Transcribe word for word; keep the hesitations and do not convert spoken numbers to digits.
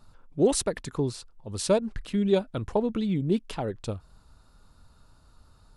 wore spectacles of a certain peculiar and probably unique character.